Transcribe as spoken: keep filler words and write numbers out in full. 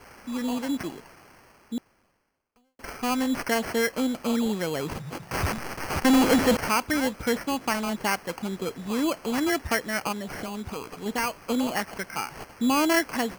You need indeed. Common stressor in any relationship. Honey is the top-rated personal finance app that can get you and your partner on the same page without any extra cost. Monarch has